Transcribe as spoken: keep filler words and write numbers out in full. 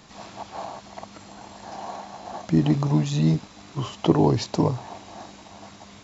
перегрузи устройство